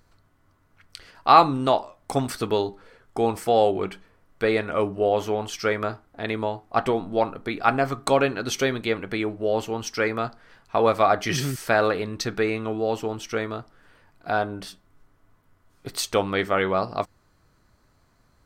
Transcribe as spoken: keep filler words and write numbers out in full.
I'm not comfortable going forward being a Warzone streamer anymore. I don't want to be... I never got into the streaming game to be a Warzone streamer. However, I just mm-hmm. fell into being a Warzone streamer. And it's done me very well. I've